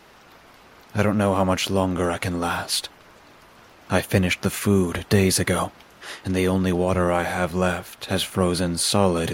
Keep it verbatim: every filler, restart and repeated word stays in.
I don't know how much longer I can last. I finished the food days ago, and the only water I have left has frozen solid